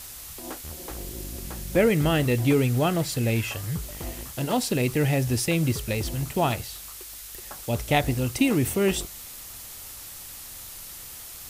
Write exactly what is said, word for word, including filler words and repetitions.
Bear in mind that during one oscillation, an oscillator has the same displacement twice. What capital T refers